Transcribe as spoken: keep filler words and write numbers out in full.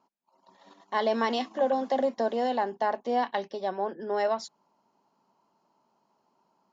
Alemania exploró un territorio de la Antártida al que llamó Nueva Suecia.